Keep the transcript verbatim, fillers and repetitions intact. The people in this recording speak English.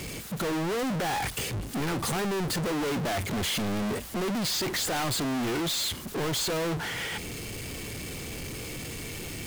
go way back, you know, climb into the Wayback Machine, maybe six thousand years or so.